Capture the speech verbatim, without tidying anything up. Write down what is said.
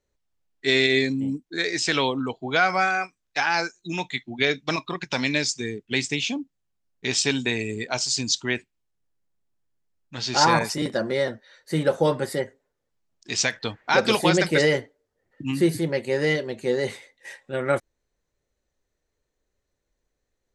Eh, Sí. Ese lo, lo jugaba. Ah, uno que jugué, bueno, creo que también es de PlayStation, es el de Assassin's Creed. No sé si sea Ah, sí, este. también. Sí, lo juego en P C. Exacto. Ah, Lo tú que lo sí jugaste me en P C. quedé. Mm. Sí, sí, me quedé, me quedé. No, no